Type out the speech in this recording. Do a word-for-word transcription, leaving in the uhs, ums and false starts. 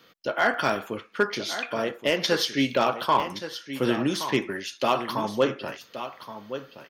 The archive was purchased archive by was Ancestry dot com for their newspapers dot com website.